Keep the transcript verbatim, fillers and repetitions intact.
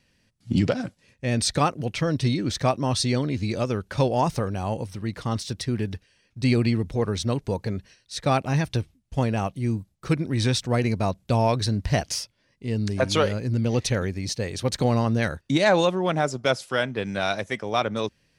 You bet. And Scott, we'll turn to you. Scott Maucione, the other co-author now of the reconstituted D O D Reporter's Notebook. And Scott, I have to point out, you couldn't resist writing about dogs and pets in the That's right. uh, in the military these days. What's going on there? Yeah, well, everyone has a best friend, and uh, I think a lot of military